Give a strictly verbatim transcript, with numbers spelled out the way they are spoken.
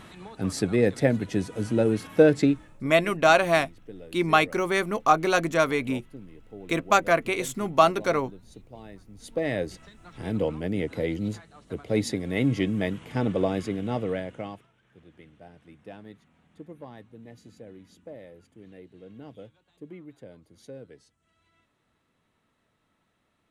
and severe temperatures as low as thirty. ਮੈਨੂੰ ਡਰ ਹੈ ਕਿ ਮਾਈਕ੍ਰੋਵੇਵ ਨੂੰ ਅੱਗ ਲੱਗ ਜਾਵੇਗੀ। ਕਿਰਪਾ ਕਰਕੇ ਇਸ ਨੂੰ ਬੰਦ ਕਰੋ। And on many occasions, replacing an engine meant cannibalizing another aircraft that had been badly damaged to provide the necessary spares to enable another to be returned to service.